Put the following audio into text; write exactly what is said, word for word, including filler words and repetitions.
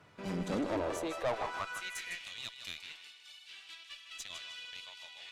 唔准俄羅斯救國物資車隊入段之外，美國國務